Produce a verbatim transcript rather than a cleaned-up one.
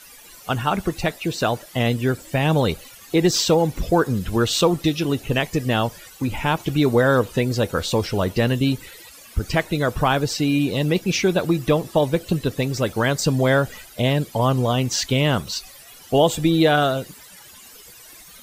on how to protect yourself and your family. It is so important. We're so digitally connected now. We have to be aware of things like our social identity, protecting our privacy, and making sure that we don't fall victim to things like ransomware and online scams. We'll also be uh,